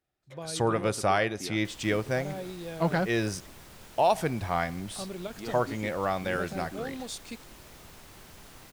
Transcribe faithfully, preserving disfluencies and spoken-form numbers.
sort of a side C H G O thing, okay. is oftentimes parking it around there is not great.